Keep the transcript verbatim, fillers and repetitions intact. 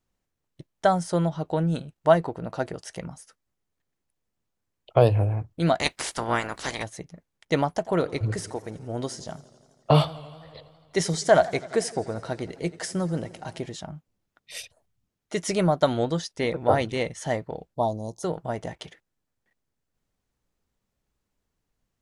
一旦その箱に Y 国の影をつけますと。はいはいはい。今 X と Y の影がついてる。で、またこれを X 国に戻すじゃん。あ、で、そしたら X 国の影で X の分だけ開けるじゃん。で、次また戻して Y で最後 Y のやつを Y で開ける。